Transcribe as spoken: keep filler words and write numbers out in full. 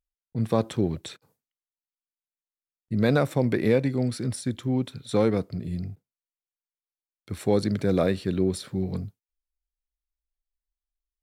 und war tot. Die Männer vom Beerdigungsinstitut säuberten ihn, bevor sie mit der Leiche losfuhren.